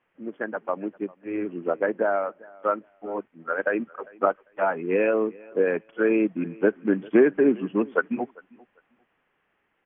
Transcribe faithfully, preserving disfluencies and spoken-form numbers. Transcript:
inoshanda pamwe chete zvakaita transport, zvakaita infrastructure, health, uh, trade, investment, zvese izvo zvatinofana